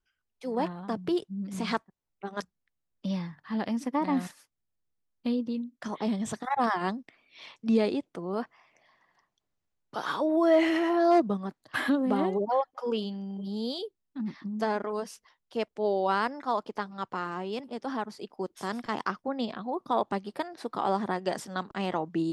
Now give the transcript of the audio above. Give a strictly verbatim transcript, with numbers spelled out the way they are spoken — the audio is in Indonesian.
Cuek Kalau, tapi mm, sehat banget. Iya, kalau yang sekarang, Nah, Aidin. kalau yang sekarang dia itu bawel banget. Bawel, clingy, Mm-mm. terus kepoan. Kalau kita ngapain itu harus ikutan. Kayak aku nih, aku kalau pagi kan suka olahraga senam aerobik.